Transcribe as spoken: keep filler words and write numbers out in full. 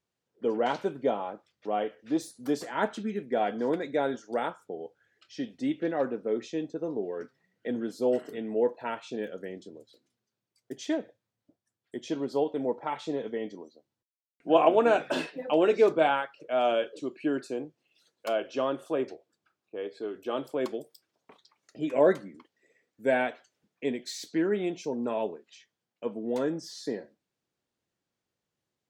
the wrath of God, right? This, this attribute of God, knowing that God is wrathful, should deepen our devotion to the Lord and result in more passionate evangelism. It should. It should result in more passionate evangelism. Well, I want to I want to go back uh, to a Puritan, uh, John Flavel. Okay, so John Flavel, he argued that an experiential knowledge of one's sin